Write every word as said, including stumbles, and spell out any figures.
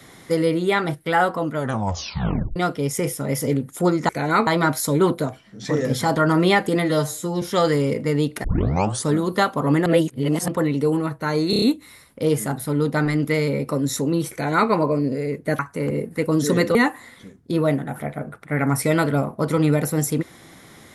Hotelería mezclado con programación, no, que es eso, es el full time, ¿no? Time absoluto, Sí, porque ya eso. astronomía tiene lo suyo de dedicación absoluta, por lo menos me- en ese tiempo en el que uno está ahí, es Mm. absolutamente consumista, ¿no? Como con, eh, te, te- te consume Sí, toda, sí. y bueno, la pro- programación, otro, otro universo en sí.